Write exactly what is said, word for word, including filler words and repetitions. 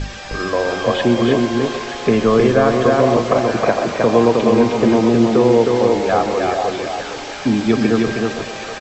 lo posible, pero era todo lo práctica, todo lo que en este momento podía hacer. Y yo creo que